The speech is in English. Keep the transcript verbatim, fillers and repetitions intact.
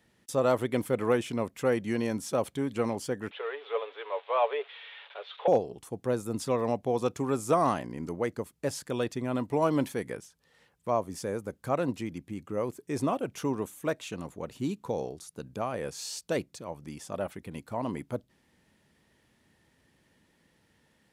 South African Federation of Trade Unions, SAFTU, General Secretary Zwelinzima Vavi has called for President Cyril Ramaphosa to resign in the wake of escalating unemployment figures. Vavi says the current G D P growth is not a true reflection of what he calls the dire state of the South African economy, but